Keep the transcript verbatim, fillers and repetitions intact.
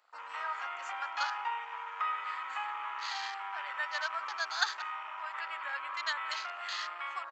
ってしまった。我ながらバカだな。追いかけてあげてなんて。